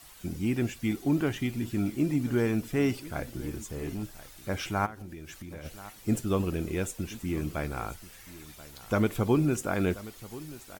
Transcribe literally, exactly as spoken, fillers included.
in jedem Spiel unterschiedlichen individuellen Fähigkeiten jedes Helden erschlagen den Spieler, insbesondere in den ersten Spielen, beinahe. Damit verbunden ist eine